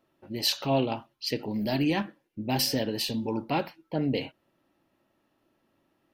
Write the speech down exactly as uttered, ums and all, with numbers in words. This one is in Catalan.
L'escola secundària va ser desenvolupat també.